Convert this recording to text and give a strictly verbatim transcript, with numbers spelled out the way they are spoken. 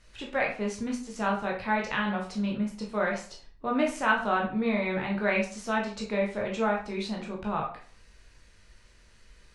After breakfast, Mister Southard carried Anne off to meet Mister Forrest, while Miss Southard, Miriam and Grace decided to go for a drive through Central Park.